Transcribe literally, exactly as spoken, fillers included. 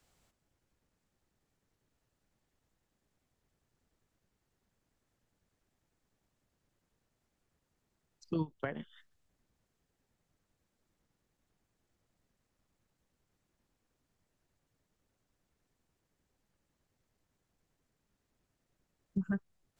Súper.